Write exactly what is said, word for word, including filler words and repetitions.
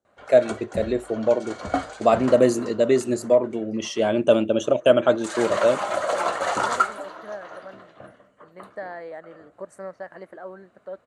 كان بتكلفهم برضه، وبعدين ده بيز ده business برضه ومش يعني أنت ما أنت مش رايح تعمل حجز كورة فاهم؟ بالضبط، وغير كده كمان إن أنت يعني الcourse اللي أنا قُلت لك عليه في الأول، إن أنت بتقعد